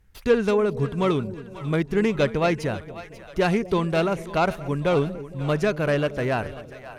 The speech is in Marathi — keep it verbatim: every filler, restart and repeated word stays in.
स्टेलजवळ घुटमळून मैत्रिणी गटवायच्या, त्याही तोंडाला स्कार्फ गुंडाळून मजा करायला तयार.